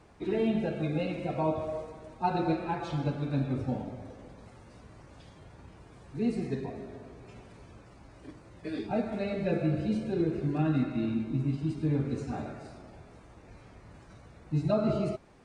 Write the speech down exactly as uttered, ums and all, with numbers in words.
claims that we make about adequate action that we can perform. This is the point. I claim that the history of humanity is the history of the science. It's not the history